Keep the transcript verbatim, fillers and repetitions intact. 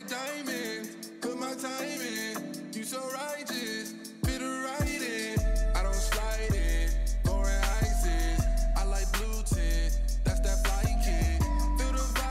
Diamond, put my time in. You so righteous, fit a right in. I don't slide in, foreign ices. I like blue tint, that's that flight kit.